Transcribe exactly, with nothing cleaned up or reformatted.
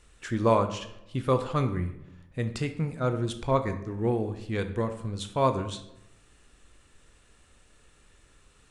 Tree-lodged, he felt hungry, and taking out of his pocket the roll he had brought from his father's,